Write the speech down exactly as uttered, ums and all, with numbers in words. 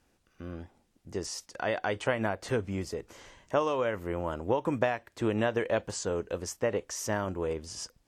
Mm, just, I, I try not to abuse it. Hello everyone, welcome back to another episode of Aesthetic Sound Waves.